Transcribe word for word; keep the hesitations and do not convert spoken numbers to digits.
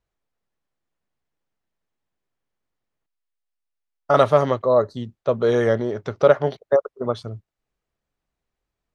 أنا فاهمك آه أكيد. طب آآ يعني تقترح ممكن نعمل إيه مثلًا؟